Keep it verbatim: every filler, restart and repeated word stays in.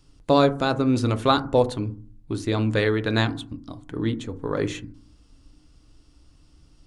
Five fathoms and a flat bottom was the unvaried announcement after each operation.